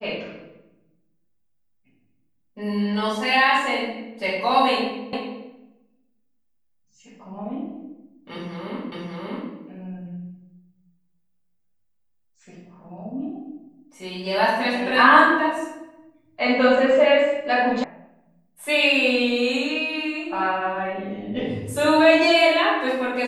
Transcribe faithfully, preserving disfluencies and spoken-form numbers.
No se hacen, se comen. ¿Se comen? Ujú, ujú. Mm, ¿se comen? Sí, llevas tres Eh, ah, preguntas. entonces es la cuchara. Sí. Ay. Sube llena, pues porque